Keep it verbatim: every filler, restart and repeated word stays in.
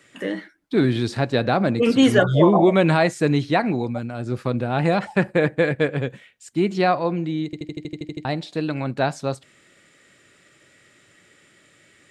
Du, das hat ja damit nichts zu tun. New Woman heißt ja nicht Young Woman, also von daher. Es geht ja um die Einstellung und das, was